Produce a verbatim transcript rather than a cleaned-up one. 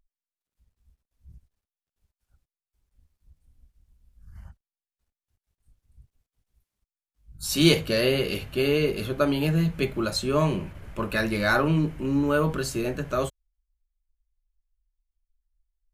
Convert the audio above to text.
Sí, es que, es que eso también es de especulación, porque al llegar un, un nuevo presidente de Estados